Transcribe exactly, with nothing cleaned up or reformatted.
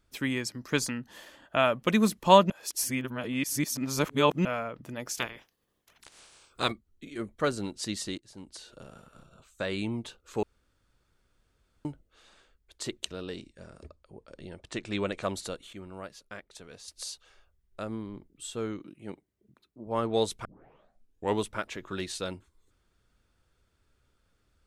three years in prison, uh, but he was pardoned uh, the next day. Um, President Sisi isn't uh, famed for, particularly, uh, you know, particularly when it comes to human rights activists. Um, so, you know, why was pa- why was Patrick released then?